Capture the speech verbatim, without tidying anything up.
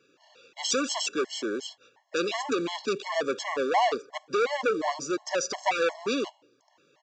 Certain scriptures, and even if you think you have eternal life, they're the ones that testify of me.